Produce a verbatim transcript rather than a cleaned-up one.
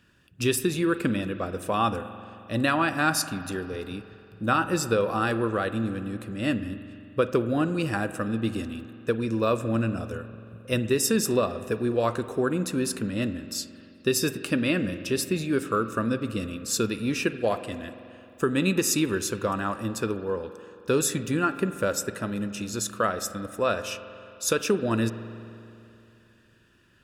just as you were commanded by the Father. And now I ask you, dear lady, not as though I were writing you a new commandment, but the one we had from the beginning, that we love one another. And this is love, that we walk according to his commandments. This is the commandment, just as you have heard from the beginning, so that you should walk in it. For many deceivers have gone out into the world, those who do not confess the coming of Jesus Christ in the flesh. Such a one is